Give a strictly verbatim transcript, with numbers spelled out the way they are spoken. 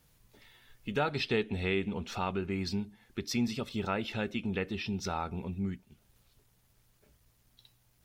Die dargestellten Helden und Fabelwesen beziehen sich auf die reichhaltigen lettischen Sagen und Mythen.